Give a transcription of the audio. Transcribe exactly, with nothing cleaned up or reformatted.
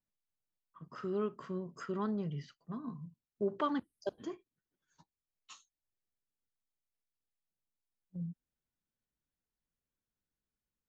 아, 그, 그, 그런 일이 있었구나. 오빠는 괜찮대? 응.